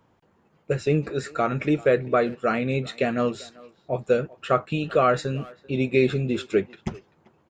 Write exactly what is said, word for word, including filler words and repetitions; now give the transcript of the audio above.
The sink is currently fed by drainage canals of the Truckee-Carson Irrigation District.